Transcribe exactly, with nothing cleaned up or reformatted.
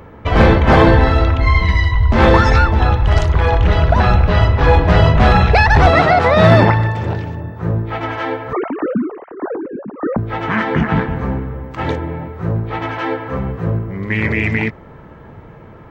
Me, me, me.